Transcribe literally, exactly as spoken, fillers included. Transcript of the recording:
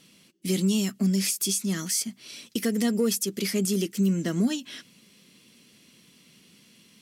Вернее, он их стеснялся. И когда гости приходили к ним домой,